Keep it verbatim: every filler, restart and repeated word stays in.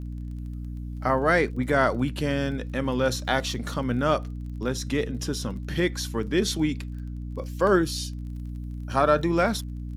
All right, we got weekend M L S action coming up. Let's get into some picks for this week. But first, how'd I do last week?